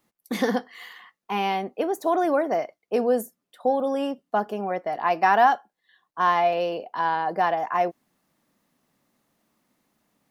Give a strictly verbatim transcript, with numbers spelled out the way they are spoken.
And it was totally worth it. It was totally fucking worth it. I got up. I uh, got a, I